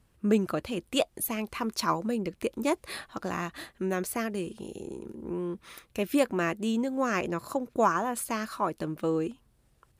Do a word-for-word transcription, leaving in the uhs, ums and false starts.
mình có thể tiện sang thăm cháu mình được tiện nhất, hoặc là làm sao để cái việc mà đi nước ngoài nó không quá là xa khỏi tầm với.